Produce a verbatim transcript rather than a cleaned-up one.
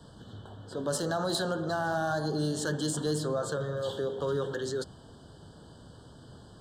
So base na mo isunod nga i-suggest guys, so asa may tuyok-tuyok diri si